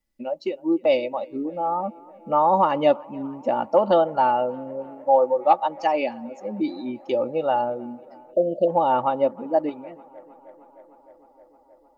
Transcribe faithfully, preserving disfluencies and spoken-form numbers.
nói chuyện vui vẻ, mọi thứ nó nó hòa nhập ừm, chả tốt hơn là ngồi một góc ăn chay à, nó sẽ bị kiểu như là không không hòa hòa nhập với gia đình ấy.